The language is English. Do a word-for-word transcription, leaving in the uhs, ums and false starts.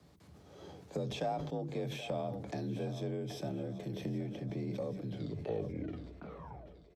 The chapel, gift shop, and visitor center continue to be open to the public.